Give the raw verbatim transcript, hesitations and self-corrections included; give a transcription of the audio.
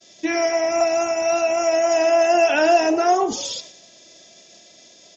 شاء نصر